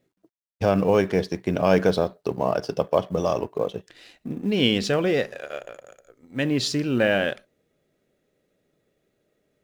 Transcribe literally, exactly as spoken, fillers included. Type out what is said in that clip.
ihan oikeastikin aikasattumaa, että se tapasi Bela Lugosi. Niin, se oli, meni silleen,